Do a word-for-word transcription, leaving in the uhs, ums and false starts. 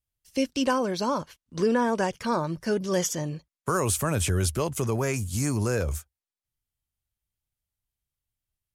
fifty dollars off. Blue Nile dot com, code LISTEN. Burrow's furniture is built for the way you live.